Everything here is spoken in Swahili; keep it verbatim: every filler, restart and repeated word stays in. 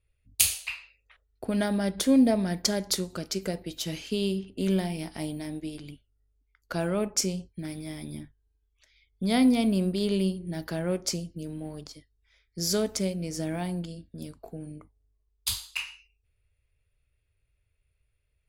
Kuna matunda matatu katika picha hii ila ya aina mbili. Karoti na nyanya. Nyanya ni mbili na karoti ni moja. Zote ni za rangi nyekundu.